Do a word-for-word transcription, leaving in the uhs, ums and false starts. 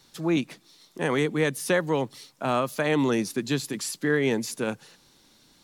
week, man, we, we had several uh, families that just experienced uh,